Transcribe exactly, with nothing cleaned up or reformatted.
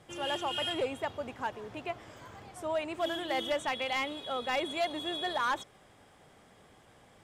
वाला शॉप है तो यहीं से आपको दिखाती हूँ, ठीक है। So any further to let's get started and guys ये दिस इज़ द लास्ट